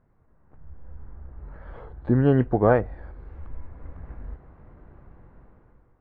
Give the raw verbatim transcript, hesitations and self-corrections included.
Ты меня не пугай.